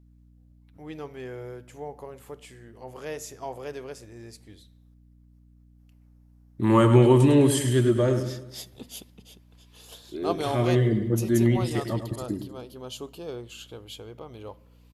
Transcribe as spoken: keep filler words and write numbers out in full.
Oui, non, mais euh, tu vois, encore une fois, tu... En vrai, c'est... En vrai, de vrai, c'est des excuses. Ouais, bon, revenons au sujet de base. Non, Euh, mais en vrai, Travailler en tu boîte sais, tu de sais que nuit, moi, il y a un c'est truc qui m'a qui impossible. m'a qui m'a choqué, euh, que je savais je savais pas, mais genre.